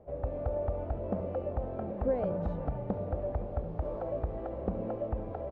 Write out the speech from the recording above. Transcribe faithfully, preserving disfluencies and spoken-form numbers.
Bridge.